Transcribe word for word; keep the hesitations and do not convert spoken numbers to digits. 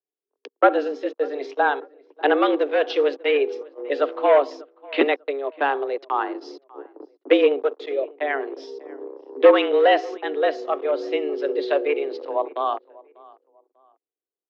Brothers and sisters in Islam, and among the virtuous deeds is, of course, connecting your family ties, being good to your parents, doing less and less of your sins and disobedience to Allah.